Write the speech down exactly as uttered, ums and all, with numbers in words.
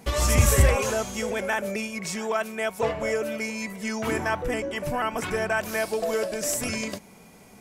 She say love you and I need you, I never will leave you, and I pinky promise that I never will deceive you.